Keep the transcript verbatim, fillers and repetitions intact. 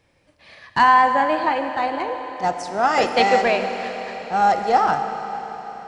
Uh, Zaliha in Thailand? That's right. Let's take and, a break. Uh, yeah.